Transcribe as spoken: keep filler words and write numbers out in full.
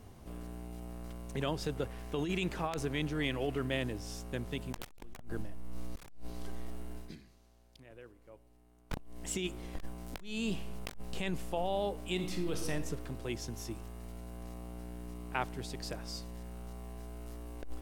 You know, said the, the leading cause of injury in older men is them thinking they're still younger men. Yeah, there we go. See, we can fall into a sense of complacency after success.